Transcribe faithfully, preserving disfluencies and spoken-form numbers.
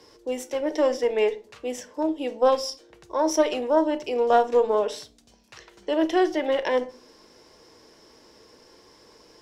with Demet Özdemir, with whom he was also involved in love rumors. Demet Özdemir and